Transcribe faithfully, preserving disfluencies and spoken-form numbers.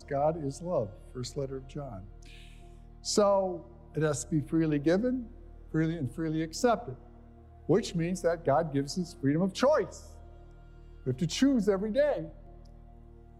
God is love, first letter of John. So it has to be freely given, freely and freely accepted, which means that God gives us freedom of choice. We have to choose every day.